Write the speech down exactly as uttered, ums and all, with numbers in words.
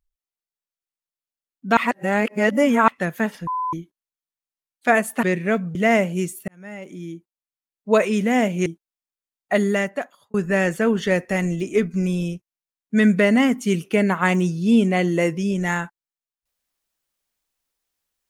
بعد يدي اعتففت فأستغفر رب إله السماء وإلهي ألا تأخذ زوجة لابني من بنات الكنعانيين الذين